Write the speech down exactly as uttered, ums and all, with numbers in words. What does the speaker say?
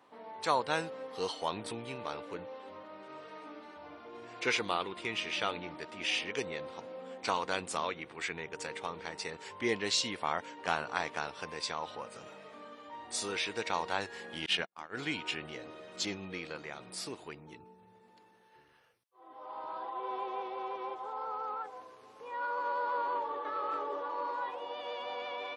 赵丹和黄宗英完婚。这是《马路天使》上映的第十个年头，赵丹早已不是那个在窗台前变着戏法敢爱敢恨的小伙子了。此时的赵丹已是而立之年，经历了两次婚姻。